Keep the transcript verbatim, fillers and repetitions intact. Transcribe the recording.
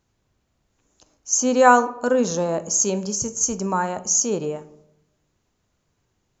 сериал рыжая семьдесят седьмая серия